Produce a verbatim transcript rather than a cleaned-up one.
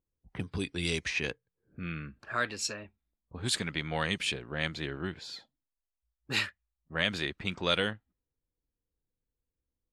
completely apeshit? Hmm. Hard to say. Well, who's going to be more apeshit, Ramsey or Roos? Ramsey, pink letter.